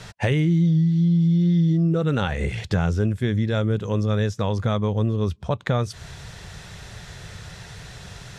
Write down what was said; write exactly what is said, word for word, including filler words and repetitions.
Hey, Norderney, da sind wir wieder mit unserer nächsten Ausgabe unseres Podcasts.